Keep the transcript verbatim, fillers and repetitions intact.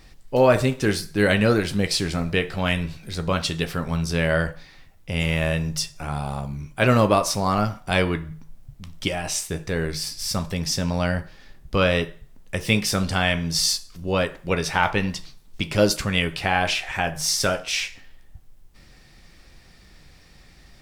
Oh, I think there's there. I know there's mixers on Bitcoin. There's a bunch of different ones there, and um, I don't know about Solana. I would guess that there's something similar, but I think sometimes what what has happened, because Tornado Cash had such